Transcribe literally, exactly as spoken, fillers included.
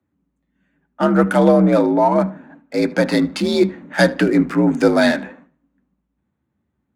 Under colonial law, a patentee had to improve the land.